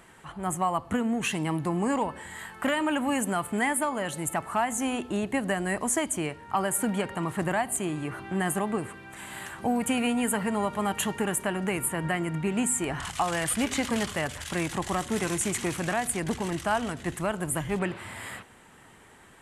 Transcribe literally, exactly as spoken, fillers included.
назвала примушенням до миру, Кремль визнав незалежність Абхазії і Південної Осетії, але суб'єктами федерації їх не зробив. У тій війні загинуло понад чотириста людей, це дані Тбілісі, але слідчий комітет при прокуратурі Російської Федерації документально підтвердив загибель